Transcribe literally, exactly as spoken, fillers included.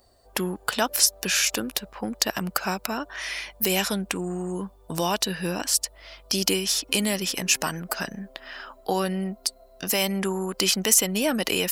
Du klopfst bestimmte Punkte am Körper, während du Worte hörst, die dich innerlich entspannen können. Und wenn du dich ein bisschen näher mit E F